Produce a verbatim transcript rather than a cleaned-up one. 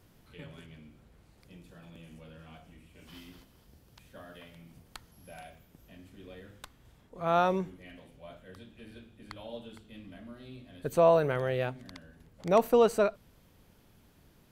scaling and internally, and whether or not you should be sharding that entry layer? Um, Who handles what? Or is it, is it is it all just in memory? And it's, it's all in memory, yeah. Or? No philosoph